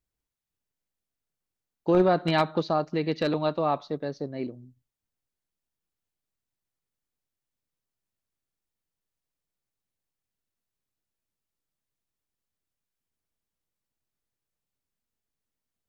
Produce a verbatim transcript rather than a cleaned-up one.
कोई बात नहीं, आपको साथ लेके चलूंगा तो आपसे पैसे नहीं लूंगा।